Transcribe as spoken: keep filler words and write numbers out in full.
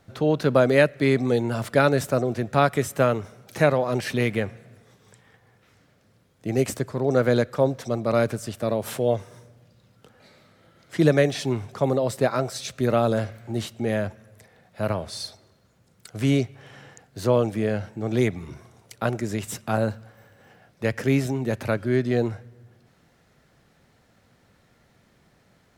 Tote beim Erdbeben in Afghanistan und in Pakistan, Terroranschläge. Die nächste Corona-Welle kommt, man bereitet sich darauf vor. Viele Menschen kommen aus der Angstspirale nicht mehr heraus. Wie sollen wir nun leben angesichts all der Krisen, der Tragödien?